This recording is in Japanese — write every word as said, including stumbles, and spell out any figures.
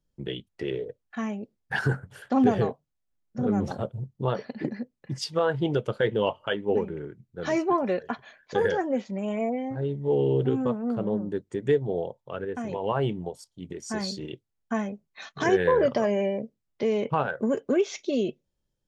でいて、はい。どんなで、のどんなのまあ、まあ、一番頻度高いのはハイボーはい。ルなんでハイすけど、ボール。あ、そうなえんですハね。イボーうルばっかんうんうん。飲んでて、でも、あれです。まあ、はい。ワインも好きですはい。し、はい。ハイボールっええあて、で、はい。ウ、ウイスキー